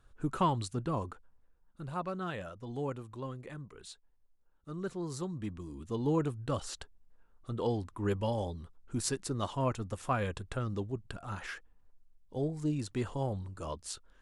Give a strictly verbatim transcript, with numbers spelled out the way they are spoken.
who calms the dog, and Habaniah, the lord of glowing embers, and little Zumbibu, the lord of dust, and old Gribaln, who sits in the heart of the fire to turn the wood to ash. All these be Horn gods,